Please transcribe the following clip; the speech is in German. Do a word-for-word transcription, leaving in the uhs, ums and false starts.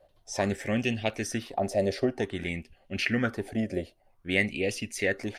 Seine Freundin hatte sich an seine Schulter gelehnt und schlummerte friedlich, während er sie zärtlich